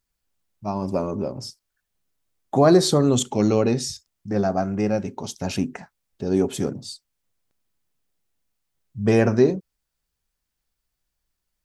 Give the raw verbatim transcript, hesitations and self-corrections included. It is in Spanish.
Vamos, vamos, vamos. ¿Cuáles son los colores de la bandera de Costa Rica? Te doy opciones. Verde,